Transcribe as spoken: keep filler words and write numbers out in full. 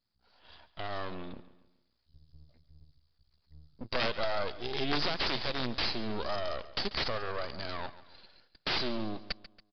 Um, but uh, it is actually heading to uh, Kickstarter right now to